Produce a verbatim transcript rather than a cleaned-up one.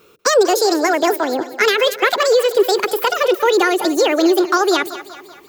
And negotiating lower bills for you. On average, Rocket Money users can save up to seven hundred forty dollars a year when using all the apps.